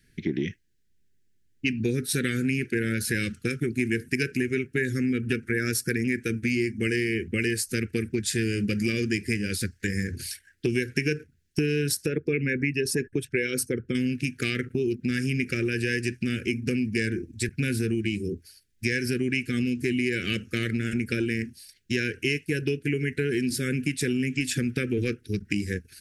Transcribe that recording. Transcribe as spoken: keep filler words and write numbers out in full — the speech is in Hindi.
के लिए। ये बहुत सराहनीय प्रयास है आपका, क्योंकि व्यक्तिगत लेवल पे हम जब प्रयास करेंगे तब भी एक बड़े बड़े स्तर पर कुछ बदलाव देखे जा सकते हैं। तो व्यक्तिगत स्तर पर मैं भी जैसे कुछ प्रयास करता हूँ कि कार को उतना ही निकाला जाए जितना एकदम गैर जितना जरूरी हो। गैर जरूरी कामों के लिए आप कार ना निकालें, या एक या दो किलोमीटर इंसान की चलने की क्षमता बहुत होती है,